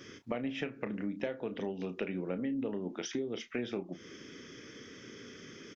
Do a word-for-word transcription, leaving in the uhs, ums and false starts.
Va néixer per lluitar contra el deteriorament de l'educació després del govern.